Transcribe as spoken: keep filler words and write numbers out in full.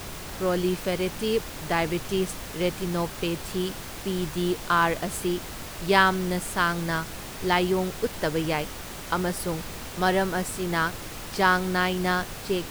ꯄ꯭ꯔꯣꯂꯤꯐꯦꯔꯦꯇꯤꯚ ꯗꯥꯏꯑꯦꯕꯦꯇꯤꯁ ꯔꯦꯇꯤꯅꯣꯄꯦꯊꯤ ꯄꯤ D R ꯑꯁꯤ ꯌꯥꯝꯅ ꯁꯥꯡꯅ ꯂꯥꯏꯑꯣꯡ ꯎꯠꯇꯕ ꯌꯥꯏ ꯑꯃꯁꯨꯡ ꯃꯔꯝ ꯑꯁꯤꯅ ꯆꯥꯡ ꯅꯥꯏꯅ ꯆꯦꯛ